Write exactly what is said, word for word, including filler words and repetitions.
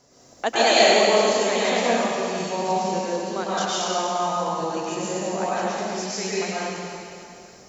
I think that there was a trend to be involved in the much more public, so I try to restrain my